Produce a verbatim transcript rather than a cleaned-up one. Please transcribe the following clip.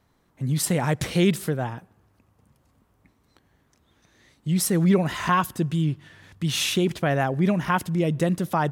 And you say, I paid for that. You say we don't have to be, be shaped by that. We don't have to be identified